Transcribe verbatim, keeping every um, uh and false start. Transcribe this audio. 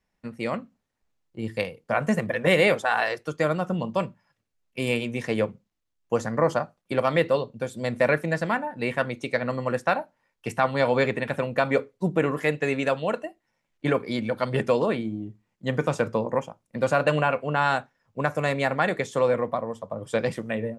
atención y dije, pero antes de emprender, ¿eh? O sea, esto estoy hablando hace un montón. Y dije yo, pues en rosa, y lo cambié todo. Entonces me encerré el fin de semana, le dije a mi chica que no me molestara, que estaba muy agobiado, que tenía que hacer un cambio súper urgente de vida o muerte, y lo, y lo cambié todo y, y empezó a ser todo rosa. Entonces ahora tengo una, una, una zona de mi armario que es solo de ropa rosa, para que os hagáis una idea.